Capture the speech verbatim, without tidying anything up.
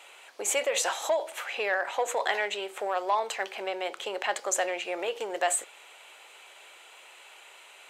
We see there's a hope here, hopeful energy for a long-term commitment. King of Pentacles energy, you're making the best.